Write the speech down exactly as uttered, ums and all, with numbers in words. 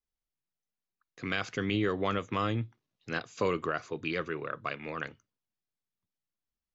Come after me or one of mine, and that photograph will be everywhere by morning.